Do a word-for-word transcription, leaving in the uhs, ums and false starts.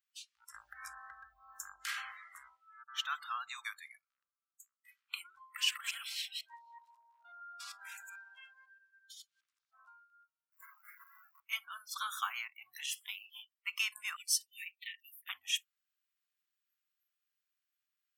Stadtradio Göttingen. Im Gespräch. In unserer Reihe im Gespräch begeben wir uns heute in eine